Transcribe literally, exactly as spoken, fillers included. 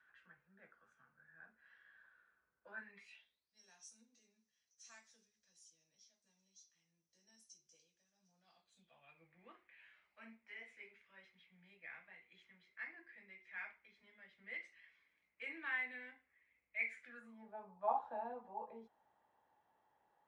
schon mal Himbeercroissant gehört. Und wir lassen den Tag Revue passieren. Ich habe nämlich ein Dynasty Day bei Ramona Ochsenbauer gebucht. Und deswegen freue ich mich mega, weil ich nämlich angekündigt habe, ich nehme euch mit in meine exklusive Woche, wo ich